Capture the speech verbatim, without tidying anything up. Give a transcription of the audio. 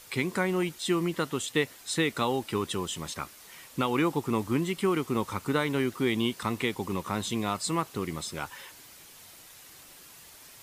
見解の一致を見たとして成果を強調しました。なお両国の軍事協力の拡大の行方に関係国の関心が集まっておりますが、